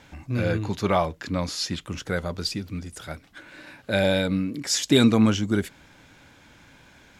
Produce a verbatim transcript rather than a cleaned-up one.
hum. uh, cultural que não se circunscreve à bacia do Mediterrâneo, uh, que se estende a uma geografia